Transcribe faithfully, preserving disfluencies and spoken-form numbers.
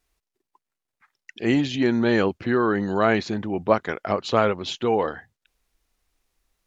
Asian male pureeing rice into a bucket outside of a store.